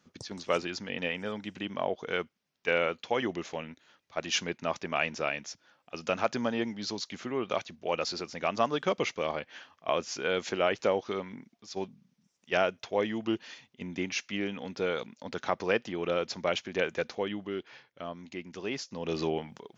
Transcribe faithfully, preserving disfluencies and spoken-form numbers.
beziehungsweise ist mir in Erinnerung geblieben auch äh, der Torjubel von Paddy Schmidt nach dem eins eins. Also dann hatte man irgendwie so das Gefühl oder dachte, boah, das ist jetzt eine ganz andere Körpersprache als äh, vielleicht auch ähm, so ja, Torjubel in den Spielen unter, unter Capretti oder zum Beispiel der, der Torjubel ähm, gegen Dresden oder so,